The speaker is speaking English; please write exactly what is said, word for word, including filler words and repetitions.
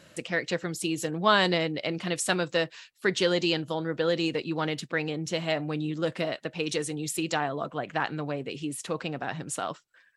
the character from season one and, and kind of some of the fragility and vulnerability that you wanted to bring into him when you look at the pages and you see dialogue like that in the way that he's talking about himself?